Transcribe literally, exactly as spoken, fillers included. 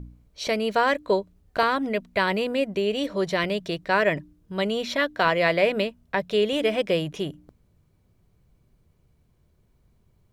शनिवार को, काम निपटाने में देरी हो जाने के कारण, मनीषा कार्यालय में, अकेली रह गई थी.